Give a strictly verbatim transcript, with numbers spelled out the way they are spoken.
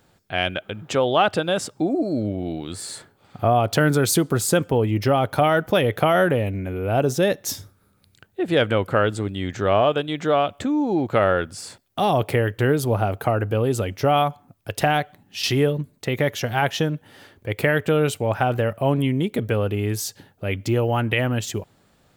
And Gelatinous Ooze. Uh, turns are super simple. You draw a card, play a card, and that is it. If you have no cards when you draw, then you draw two cards. All characters will have card abilities like draw, attack, shield, take extra action, but characters will have their own unique abilities like deal one damage to